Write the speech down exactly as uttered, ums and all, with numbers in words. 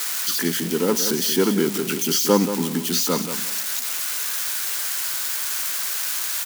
Российская Федерация, Сербия, Таджикистан, Узбекистан.